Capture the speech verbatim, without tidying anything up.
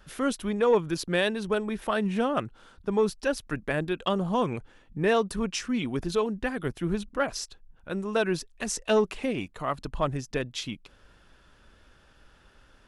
First we know of this man is when we find Jean, the most desperate bandit, unhung, nailed to a tree with his own dagger through his breast, and the letters S L K carved upon his dead cheek.